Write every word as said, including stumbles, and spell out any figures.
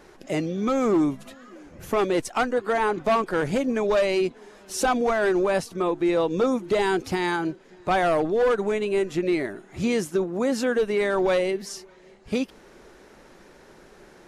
and moved from its underground bunker hidden away somewhere in West Mobile, moved downtown by our award-winning engineer. He is the wizard of the airwaves. He